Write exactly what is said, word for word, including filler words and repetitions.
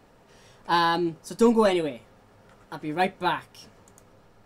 Um, so don't go anywhere. I'll be right back.